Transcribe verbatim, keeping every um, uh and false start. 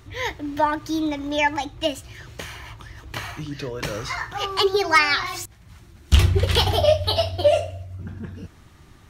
bonking the mirror like this. He totally does. And he laughs.